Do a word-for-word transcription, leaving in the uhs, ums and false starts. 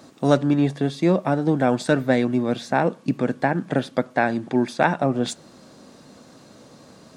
L'Administració ha de donar un servei universal i, per tant, respectar i impulsar els estàndards.